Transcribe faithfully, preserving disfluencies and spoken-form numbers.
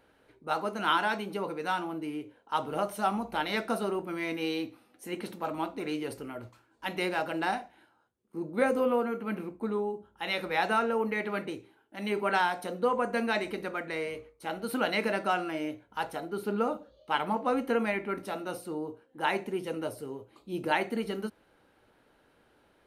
భగవంతుని ఆరాధించే ఒక విధానం ఉంది. ఆ బృహత్సాము తన యొక్క స్వరూపమే అని శ్రీకృష్ణ పరమాత్మ తెలియజేస్తున్నాడు. అంతేకాకుండా ఋగ్వేదంలో ఉన్నటువంటి రుక్కులు అనేక వేదాల్లో ఉండేటువంటి అన్నీ కూడా ఛందోబద్ధంగా లిఖించబడ్డాయి. ఛందస్సులు అనేక రకాలు ఉన్నాయి. ఆ ఛందస్సుల్లో పరమ పవిత్రమైనటువంటి ఛందస్సు గాయత్రి ఛందస్సు. ఈ గాయత్రి ఛందస్సు